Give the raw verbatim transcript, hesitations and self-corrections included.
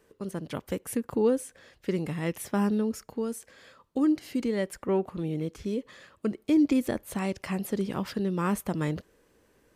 unseren Jobwechselkurs, für den Gehaltsverhandlungskurs und für die Let's Grow Community. Und in dieser Zeit kannst du dich auch für eine Mastermind